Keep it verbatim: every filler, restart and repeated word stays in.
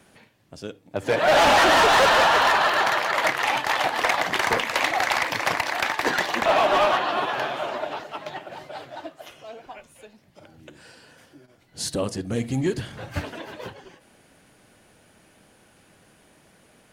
That's it. That's it. Started making it.